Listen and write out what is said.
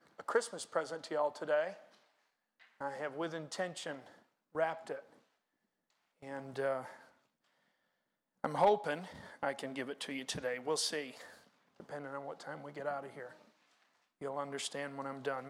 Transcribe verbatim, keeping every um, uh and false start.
a Christmas present to y'all today. I have with intention wrapped it. And uh, I'm hoping I can give it to you today. We'll see, depending on what time we get out of here. You'll understand when I'm done.